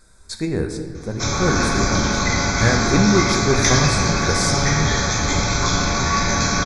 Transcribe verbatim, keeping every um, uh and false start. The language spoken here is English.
spheres that enclose the earth, and in which were fastened the sun